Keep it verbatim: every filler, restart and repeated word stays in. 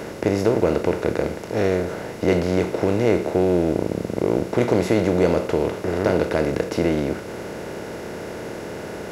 perezida w'u Rwanda Paul Kagame yagiye ku nteko kuri komisiyo y'igihugu y'amatora gutanga kandidatire yiwe